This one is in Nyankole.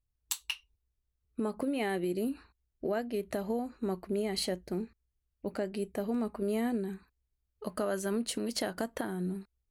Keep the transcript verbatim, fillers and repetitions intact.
makumi abiri wageitaho makumi ashatu okageitaho makumi ana okabazamu kimwe kyakataano